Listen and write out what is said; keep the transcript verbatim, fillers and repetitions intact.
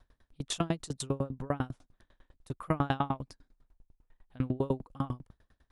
He tried to draw a breath, to cry out, and woke up